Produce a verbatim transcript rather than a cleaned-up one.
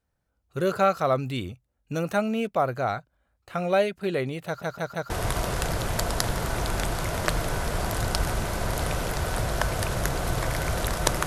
रोखा खालामदि नोंथांनि पार्कआ थांलाय-फैलायनि थाखाय